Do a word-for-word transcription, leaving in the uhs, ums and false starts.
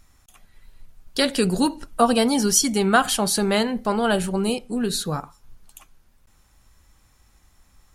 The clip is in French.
Quelques groupes organisent aussi des marches en semaine pendant la journée ou le soir.